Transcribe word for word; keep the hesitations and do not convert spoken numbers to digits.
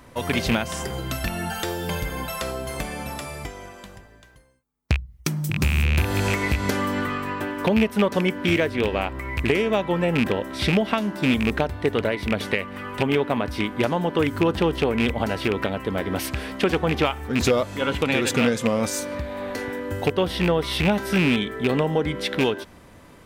お送りします。今月のトミッピーラジオはれいわごねんど下半期に向かってと題しまして、富岡町山本育夫町長にお話を伺ってまいります。町長、こんにちは。こんにちは。よろしくお願いします。よろしくお願いします。今年のしがつに夜の森地区を